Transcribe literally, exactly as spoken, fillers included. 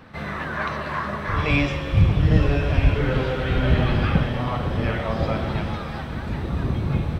Please, please, thank you.